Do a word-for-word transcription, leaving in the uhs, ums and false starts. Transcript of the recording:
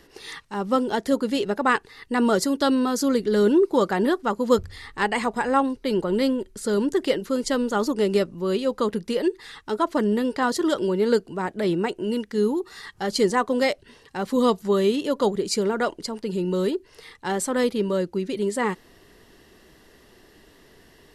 À, vâng, à, thưa quý vị và các bạn, nằm ở trung tâm du lịch lớn của cả nước và khu vực, à, Đại học Hạ Long, tỉnh Quảng Ninh sớm thực hiện phương châm giáo dục nghề nghiệp với yêu cầu thực tiễn, à, góp phần nâng cao chất lượng nguồn nhân lực và đẩy mạnh nghiên cứu, à, chuyển giao công nghệ, à, phù hợp với yêu cầu của thị trường lao động trong tình hình mới. À, sau đây thì mời quý vị thính giả